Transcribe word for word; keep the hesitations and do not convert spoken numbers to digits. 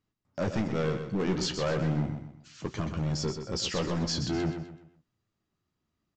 I think that what you're describing for companies that are struggling to do